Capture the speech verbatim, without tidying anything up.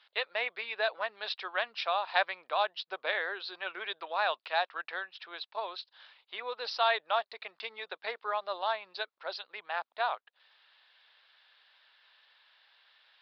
It may be that when Mister Renshaw, having dodged the bears and eluded the wildcat, returns to his post, he will decide not to continue the paper on the lines at presently mapped out.